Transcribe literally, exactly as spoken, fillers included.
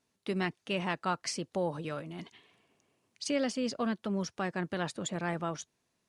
Tymä kehä kaksi pohjoinen. Siellä siis onnettomuuspaikan pelastus- ja raivaustyöt